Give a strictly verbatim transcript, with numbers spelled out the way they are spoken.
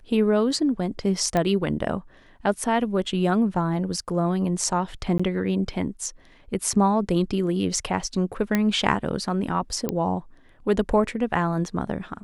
He rose and went to his study window, outside of which a young vine was glowing in soft, tender green tints, its small, dainty leaves casting quivering shadows on the opposite wall, where the portrait of Alan's mother hung.